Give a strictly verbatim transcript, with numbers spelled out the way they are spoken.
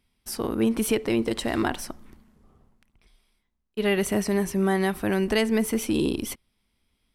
veintisiete, veintiocho de marzo. Y regresé hace una semana. Fueron tres meses y